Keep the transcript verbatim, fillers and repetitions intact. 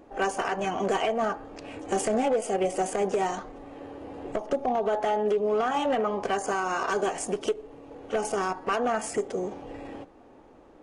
perasaan yang enggak enak. Rasanya biasa-biasa saja. Waktu pengobatan dimulai memang terasa agak sedikit rasa panas gitu.